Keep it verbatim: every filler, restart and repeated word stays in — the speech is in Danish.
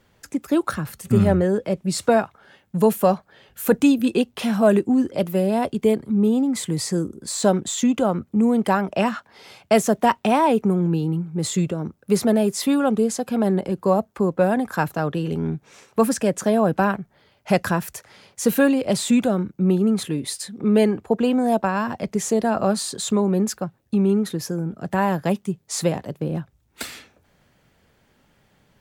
drivkraft, det mm. her med, at vi spørger, hvorfor? Fordi vi ikke kan holde ud at være i den meningsløshed, som sygdom nu engang er. Altså, der er ikke nogen mening med sygdom. Hvis man er i tvivl om det, så kan man gå op på børnekræftafdelingen. Hvorfor skal et treårigt barn have kræft? Selvfølgelig er sygdom meningsløst, men problemet er bare, at det sætter os små mennesker i meningsløsheden, og der er rigtig svært at være.